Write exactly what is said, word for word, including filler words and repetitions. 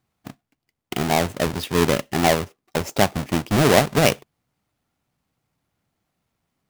and I'll, I'll just read it, and I'll, I'll stop and think, you know what, wait.